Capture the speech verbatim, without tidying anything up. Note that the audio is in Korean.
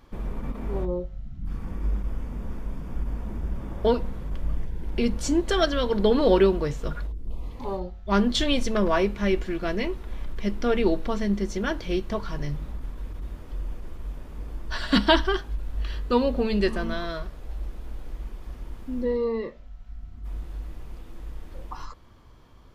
어. 어, 이거 진짜 마지막으로 너무 어려운 거 있어. 어. 완충이지만 와이파이 불가능, 배터리 오 퍼센트지만 데이터 가능. 너무 고민되잖아. 근데